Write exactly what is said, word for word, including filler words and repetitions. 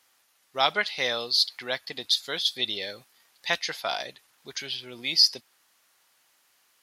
Robert Hales directed its first video, "Petrified", which was released the